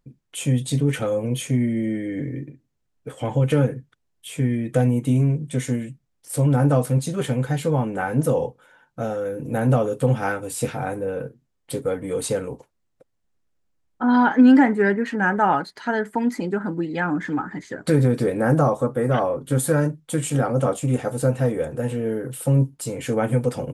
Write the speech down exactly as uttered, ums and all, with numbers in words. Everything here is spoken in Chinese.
去基督城，去皇后镇，去丹尼丁，就是从南岛从基督城开始往南走，呃，南岛的东海岸和西海岸的这个旅游线路。啊，您感觉就是南岛它的风情就很不一样，是吗？还是？对对对，南岛和北岛就虽然就是两个岛距离还不算太远，但是风景是完全不同。